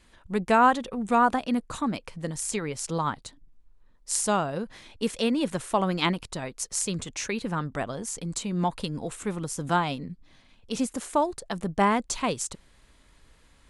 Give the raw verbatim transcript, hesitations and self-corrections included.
regarded rather in a comic than a serious light. So, if any of the following anecdotes seem to treat of umbrellas in too mocking or frivolous a vein, it is the fault of the bad taste